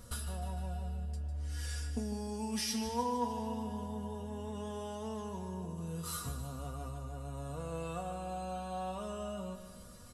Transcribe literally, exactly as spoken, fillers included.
ושמו